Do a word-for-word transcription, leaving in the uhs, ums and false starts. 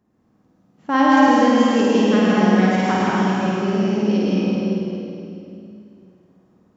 Five students stayed behind on the ranch path until they could evacuate.